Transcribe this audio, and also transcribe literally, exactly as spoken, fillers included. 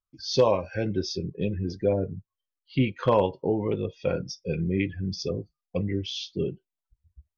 saw Henderson in his garden, he called over the fence and made himself understood.